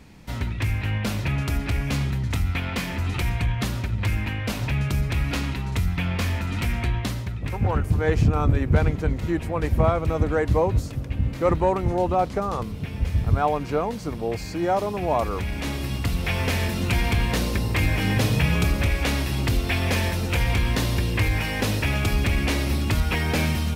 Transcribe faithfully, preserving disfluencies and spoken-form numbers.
For more information on the Bennington Q twenty-five and other great boats, go to boating world dot com. I'm Alan Jones, and we'll see you out on the water.